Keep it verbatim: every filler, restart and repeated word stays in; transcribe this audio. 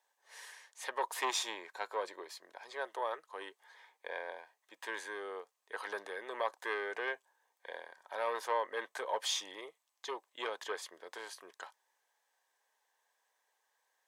새벽 세 시 가까워지고 있습니다. 한 시간 동안 거의 에, 비틀즈에 관련된 음악들을 에, 아나운서 멘트 없이 쭉 이어드렸습니다. 어떠셨습니까?